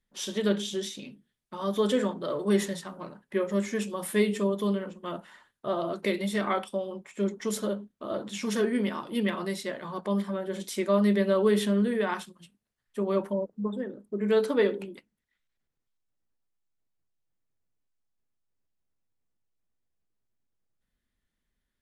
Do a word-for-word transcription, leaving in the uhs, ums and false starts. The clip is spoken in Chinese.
实际的执行，然后做这种的卫生相关的，比如说去什么非洲做那种什么。呃，给那些儿童就是注册呃注射疫苗疫苗那些，然后帮助他们就是提高那边的卫生率啊什么什么。就我有朋友做这个，我就觉得特别有意义。